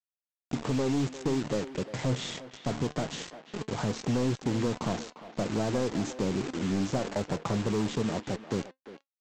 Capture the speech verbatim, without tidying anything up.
We could only say that the cache sabotage has no single cause, but rather is the result of a combination of factors.